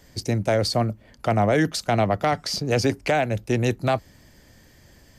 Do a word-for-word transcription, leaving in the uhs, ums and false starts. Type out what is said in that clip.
jos on kanava yksi, kanava kaksi ja sitten käännettiin niitä nappeja.